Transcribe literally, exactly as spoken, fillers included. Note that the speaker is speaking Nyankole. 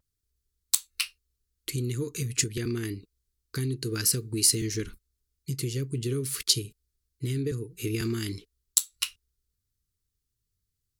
Twineho ebicu by'amaani kandi nitubaasa kugwisa enjura. Nitwijja kugira obufukye n'embeho eby'amaani.